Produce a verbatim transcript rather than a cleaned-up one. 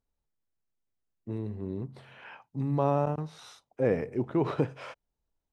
Uhum. Mas, é, o que eu